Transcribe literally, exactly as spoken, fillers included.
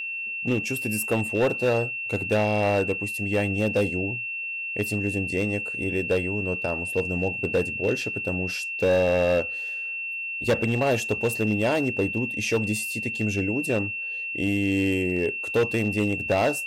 ну, чувство дискомфорта, когда, допустим, я не даю этим людям денег или даю, но там условно мог бы дать больше, потому что я понимаю, что после меня они пойдут еще к десяти таким же людям, и кто-то им денег даст,